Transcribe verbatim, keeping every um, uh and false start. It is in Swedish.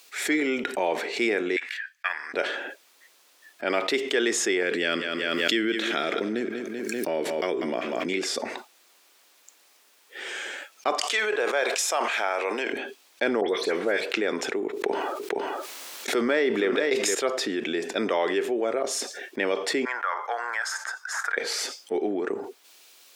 Fylld av helig ande. En artikel i serien Gud här och nu av Alma Nilsson. Att Gud är verksam här och nu är något jag verkligen tror på. på. För mig blev det extra tydligt en dag i våras när jag var tyngd av ångest, stress och oro.